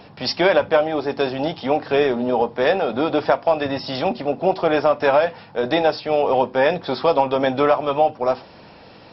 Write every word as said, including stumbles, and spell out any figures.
puisqu'elle a permis aux États-Unis, qui ont créé l'Union européenne, de, de faire prendre des décisions qui vont contre les intérêts des nations européennes, que ce soit dans le domaine de l'armement pour la